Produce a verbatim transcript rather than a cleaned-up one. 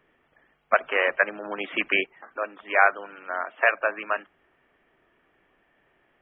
perquè tenim un municipi doncs, ja d'unes certes dimensions